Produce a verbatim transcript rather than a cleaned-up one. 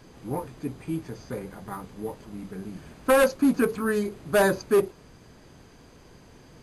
What did Peter say about what we believe? First Peter three, verse fifteen.